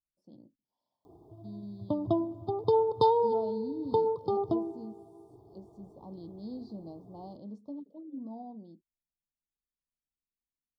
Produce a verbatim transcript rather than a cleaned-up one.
Sim. E, e aí, e- esses, esses alienígenas, né? Eles têm até um nome.